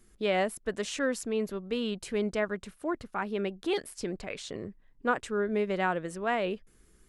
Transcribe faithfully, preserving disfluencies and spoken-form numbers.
Yes, but the surest means will be to endeavor to fortify him against temptation, not to remove it out of his way.